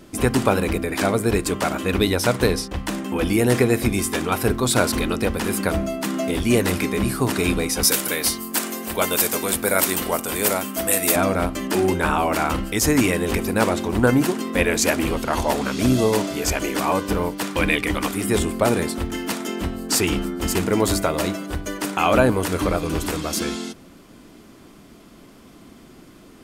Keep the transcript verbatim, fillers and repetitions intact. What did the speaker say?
¿Dijiste a tu padre que te dejabas derecho para hacer bellas artes? ¿O el día en el que decidiste no hacer cosas que no te apetezcan? El día en el que te dijo que ibais a ser tres. Cuando te tocó esperarle un cuarto de hora, media hora, una hora. Ese día en el que cenabas con un amigo, pero ese amigo trajo a un amigo y ese amigo a otro. O en el que conociste a sus padres. Sí, siempre hemos estado ahí. Ahora hemos mejorado nuestro envase.